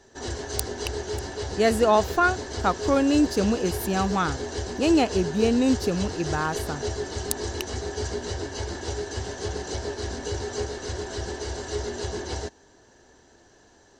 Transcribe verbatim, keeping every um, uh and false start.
Yɛdze ɔfa ka kor ne nkyɛmu esia ho a, yenya ebien ne nkyɛmu ebiasa.